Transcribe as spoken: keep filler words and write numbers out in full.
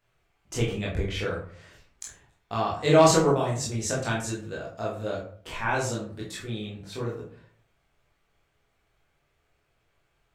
taking a picture. Uh, it also reminds me sometimes of the of the chasm between sort of the